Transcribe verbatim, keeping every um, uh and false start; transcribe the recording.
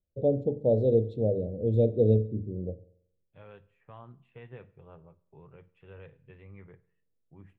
Yapan çok fazla rapçi var yani. Özellikle rap kültüründe. Evet, şu an şey de yapıyorlar bak, bu rapçilere dediğin gibi